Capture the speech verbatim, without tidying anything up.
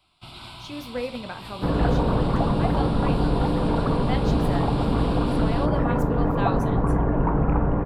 She was raving about how relieved she felt. I felt great. Then she said, so I owe the hospital thousands.